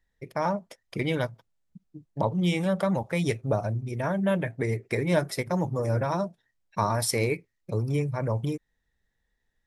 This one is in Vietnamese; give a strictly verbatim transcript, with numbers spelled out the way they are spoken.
Thì có kiểu như là bỗng nhiên á, có một cái dịch bệnh gì đó nó đặc biệt, kiểu như là sẽ có một người nào đó họ sẽ tự nhiên họ đột nhiên